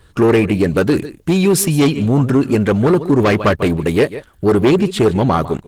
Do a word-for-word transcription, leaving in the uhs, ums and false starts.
Chloride என்பது B U C ஐ மூன்று என்ற மூலக்கூறு வாய்ப்பாட்டை உடைய ஒரு வேதிச் சேர்மம் ஆகும்.